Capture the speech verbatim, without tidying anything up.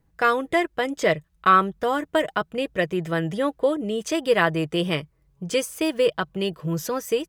counter puncture आम तौर पर अपने प्रतिद्वंद्वियों को नीचे गिरा देते हैं, जिससे वे अपने घूंसों से